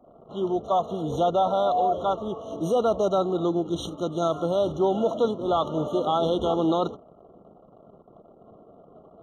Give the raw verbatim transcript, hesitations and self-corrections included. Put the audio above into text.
कि वो काफ़ी ज़्यादा है और काफ़ी ज़्यादा तादाद में लोगों की शिरकत यहाँ पे है जो मुख्तलिफ इलाकों से आए हैं, चाहे वो नॉर्थ